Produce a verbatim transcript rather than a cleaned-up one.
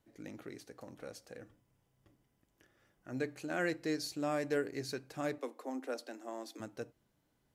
It'll increase the contrast here. And the clarity slider is a type of contrast enhancement that